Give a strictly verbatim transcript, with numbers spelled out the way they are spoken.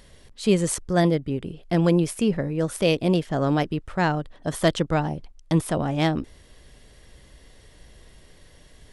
She is a splendid beauty, and when you see her, you'll say any fellow might be proud of such a bride, and so I am.